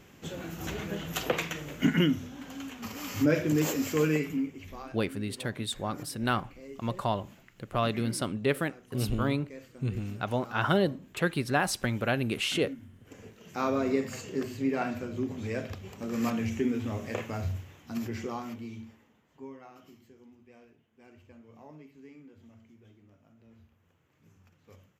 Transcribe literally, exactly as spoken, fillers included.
Wait for these turkeys to walk. I said, no, I'm going to call them. They're probably doing something different. It's mm-hmm. spring. Mm-hmm. I've only, I hunted turkeys last spring, but I didn't get shit. Aber jetzt ist es wieder ein Versuch wert. Also meine Stimme ist noch etwas angeschlagen. Die Gora, die Zeremonie werde ich dann wohl auch nicht singen. Das macht lieber jemand anders. So.